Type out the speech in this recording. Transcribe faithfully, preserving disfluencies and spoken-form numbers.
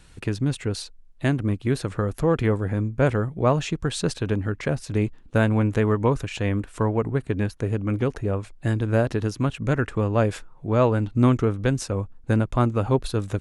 like his mistress, and make use of her authority over him better while she persisted in her chastity than when they were both ashamed for what wickedness they had been guilty of, and that it is much better to a life, well and known to have been so, than upon the hopes of the